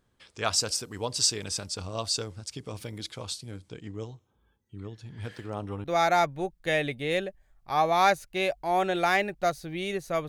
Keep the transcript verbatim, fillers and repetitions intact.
the assets that we want to see in a centre half. So let's keep our fingers crossed, you know, that he will, he will hit the ground running. द्वारा book कैल गेल आवास के online तस्वीर सब